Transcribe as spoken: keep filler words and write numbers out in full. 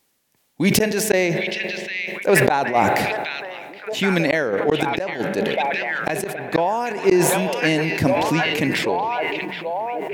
We tend to say, that was bad luck, human error, or the devil did it, as if God isn't in complete control.